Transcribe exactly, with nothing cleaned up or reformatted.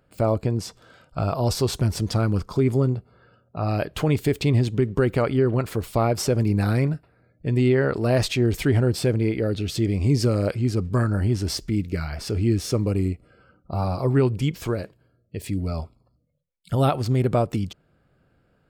Falcons. Uh, also spent some time with Cleveland. Uh, twenty fifteen, his big breakout year, went for five seventy-nine in the year. Last year, three hundred seventy-eight yards receiving. He's a he's a burner. He's a speed guy. So he is somebody, uh, a real deep threat, if you will. A lot was made about the